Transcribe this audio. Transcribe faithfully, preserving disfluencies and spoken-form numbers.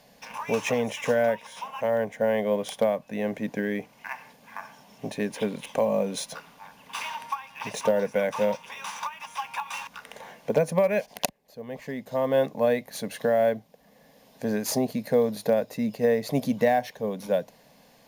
We'll change tracks, iron triangle to stop the M P three. You can see it says it's paused. And start it back up. But that's about it. So make sure you comment, like, subscribe. Visit sneaky codes dot t k, sneaky dash codes dot t k.